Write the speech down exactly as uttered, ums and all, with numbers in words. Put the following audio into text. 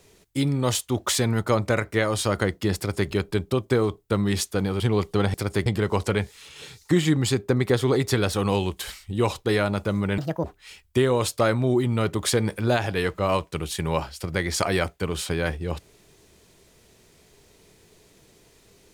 innostuksen, mikä on tärkeä osa kaikkien strategioiden toteuttamista, niin on sinulle tämmöinen strategian henkilökohtainen kysymys, että mikä sulla itselläsi on ollut johtajana tämmöinen joku teos tai muu innoituksen lähde, joka on auttanut sinua strategisessa ajattelussa ja johtamisessa?